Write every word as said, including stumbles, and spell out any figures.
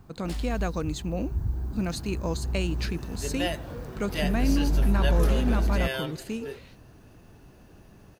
Τονική ανταγωνισμού, γνωστή ως έι σι σι σι, προκειμένου να μπορεί να παρακολουθεί